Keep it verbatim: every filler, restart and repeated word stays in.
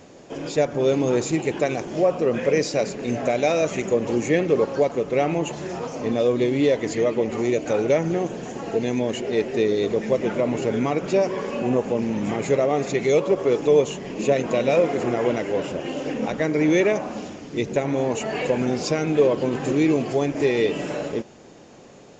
Ya podemos decir que están las cuatro empresas instaladas y construyendo los cuatro tramos en la doble vía que se va a construir hasta Durazno. Tenemos este, los cuatro tramos en marcha, uno con mayor avance que otro, pero todos ya instalados, que es una buena cosa. Acá en Rivera estamos comenzando a construir un puente